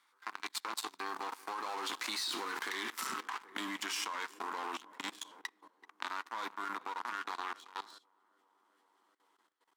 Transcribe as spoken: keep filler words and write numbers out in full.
kind of expensive. They're about four dollars a piece is what I paid. Maybe just shy of four dollars a piece. And I probably burned about one hundred dollars.